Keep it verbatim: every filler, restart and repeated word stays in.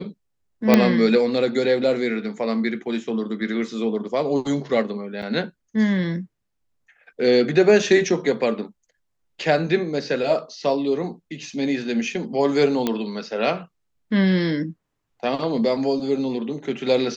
falan Hmm. böyle. Onlara görevler verirdim falan. Biri polis olurdu, biri hırsız olurdu falan. Oyun kurardım öyle yani. Hmm. Ee, bir de ben şeyi çok yapardım. Kendim mesela sallıyorum X-Men'i izlemişim. Wolverine olurdum mesela. Hmm. Tamam mı? Ben Wolverine olurdum. Kötülerle